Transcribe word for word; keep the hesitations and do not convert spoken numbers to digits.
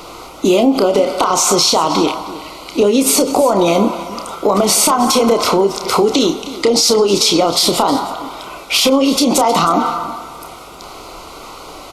严格的大师下令。有一次过年，我们上千的徒徒弟跟师父一起要吃饭，师父一进斋堂，